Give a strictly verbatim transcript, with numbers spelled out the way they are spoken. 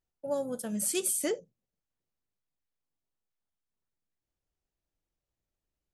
뽑아보자면 스위스?